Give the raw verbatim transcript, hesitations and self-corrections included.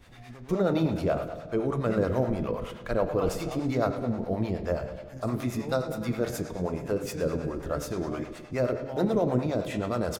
Până în India, pe urmele romilor, care au părăsit India acum o mie de ani, am vizitat diverse comunități de-a lungul traseului, iar în România cineva ne-a